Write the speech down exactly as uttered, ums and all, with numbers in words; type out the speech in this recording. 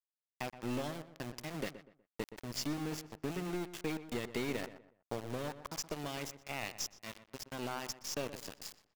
have long contended that consumers willingly trade their data for more customized ads and personalized services.